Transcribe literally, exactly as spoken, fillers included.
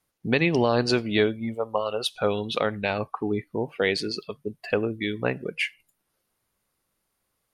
Many lines of Yogi Vemana's poems are now colloquial phrases of the Telugu language.